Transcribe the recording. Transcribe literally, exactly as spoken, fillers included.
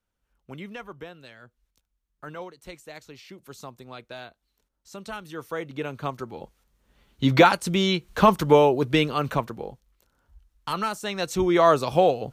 When you've never been there or know what it takes to actually shoot for something like that, sometimes you're afraid to get uncomfortable. You've got to be comfortable with being uncomfortable. I'm not saying that's who we are as a whole,